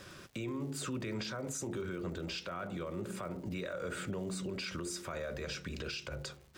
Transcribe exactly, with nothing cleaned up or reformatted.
Im zu den Schanzen gehörenden Stadion fanden die Eröffnungs- und Schlussfeier der Spiele statt.